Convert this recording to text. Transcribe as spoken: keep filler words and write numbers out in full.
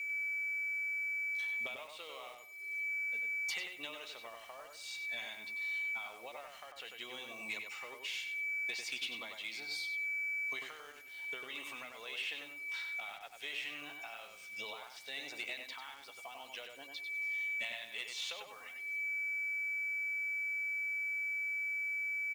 But also uh, take notice of our hearts and uh, what our hearts are doing when we approach this teaching by Jesus. We heard the reading from Revelation, uh, a vision of the last things, of the end times, the final judgment, and it's sobering.